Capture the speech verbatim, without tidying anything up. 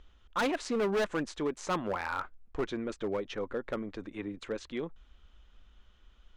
I have seen a reference to it somewhere, put in Mister Whitechoker, coming to the idiot's rescue.